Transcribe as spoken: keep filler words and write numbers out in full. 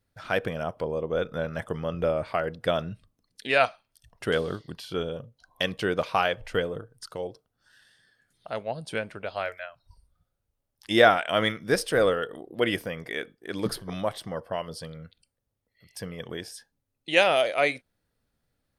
hyping it up a little bit. The Necromunda Hired Gun. Yeah. Trailer, which uh, Enter the Hive trailer. It's called. I want to enter the Hive now. Yeah, I mean, this trailer. What do you think? It it looks much more promising, to me at least. Yeah, I